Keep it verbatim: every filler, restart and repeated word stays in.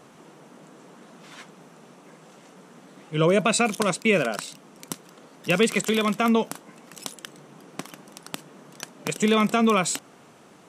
Y lo voy a pasar por las piedras. Ya veis que estoy levantando... Estoy levantando las...